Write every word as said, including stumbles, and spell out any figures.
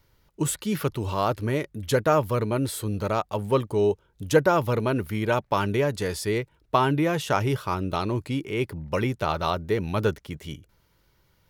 اس کی فتوحات میں جٹا ورمن سندرا اول کو جٹا ورمن ویرا پانڈیا جیسے پانڈیا شاہی خاندانوں کی ایک بڑی تعداد نے مدد کی تھی۔